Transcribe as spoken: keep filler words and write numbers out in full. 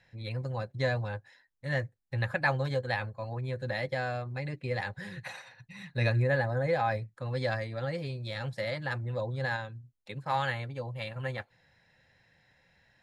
Dạng tôi ngồi tôi chơi mà, thế là chừng nào khách đông tôi vô tôi làm, còn bao nhiêu tôi để cho mấy đứa kia làm. Là gần như đã làm quản lý rồi. Còn bây giờ thì quản lý thì dạ ông sẽ làm nhiệm vụ như là kiểm kho này, ví dụ hàng hôm nay nhập